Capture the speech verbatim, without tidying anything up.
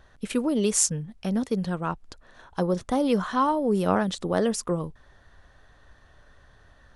If you will listen and not interrupt, I will tell you how we orange dwellers grow.